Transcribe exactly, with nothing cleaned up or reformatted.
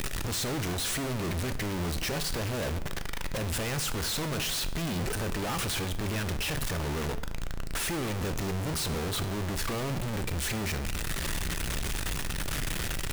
The soldiers, feeling that victory was just ahead, advanced with so much speed that the officers began to check them a little, fearing that the Invincibles would be thrown into confusion.